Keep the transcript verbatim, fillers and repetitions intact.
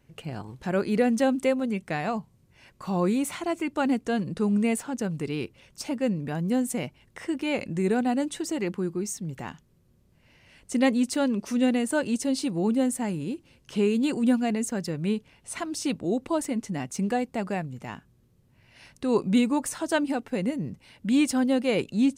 생각해요. 바로 이런 점 때문일까요? 거의 사라질 뻔했던 동네 서점들이 최근 몇 년 새 크게 늘어나는 추세를 보이고 있습니다. 지난 이천구 년에서 이천십오 년 사이 개인이 운영하는 서점이 삼십오 퍼센트나 증가했다고 합니다. 또 미국 서점협회는 미 전역에